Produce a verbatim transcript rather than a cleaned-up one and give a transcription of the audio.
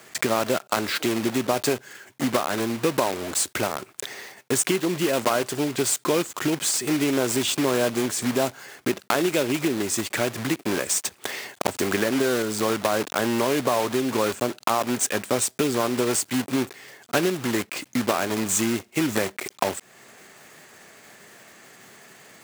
gerade anstehende Debatte über einen Bebauungsplan. Es geht um die Erweiterung des Golfclubs, in dem er sich neuerdings wieder mit einiger Regelmäßigkeit blicken lässt. Auf dem Gelände soll bald ein Neubau den Golfern abends etwas Besonderes bieten, einen Blick über einen See hinweg auf